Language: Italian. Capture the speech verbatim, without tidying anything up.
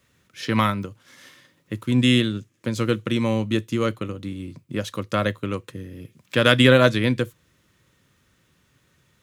scemando. E quindi il, penso che il primo obiettivo è quello di, di ascoltare quello che, che ha da dire la gente.